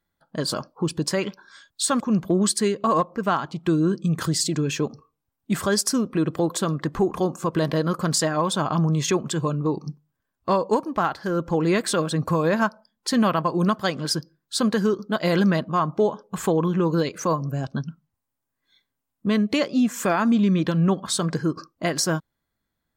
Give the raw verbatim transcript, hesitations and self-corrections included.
altså hospital, som kunne bruges til at opbevare de døde i en krigssituation. I fredstid blev det brugt som depotrum for blandt andet konserves og ammunition til håndvåben. Og åbenbart havde Poul Erik også en køje her, til når der var underbringelse, som det hed, når alle mand var ombord og fortet lukket af for omverdenen. Men der i fyrre millimeter nord, som det hed, altså